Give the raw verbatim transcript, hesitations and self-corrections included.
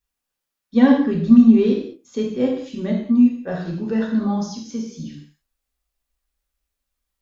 Bien que diminuée, cette aide fut maintenue par les gouvernements successifs.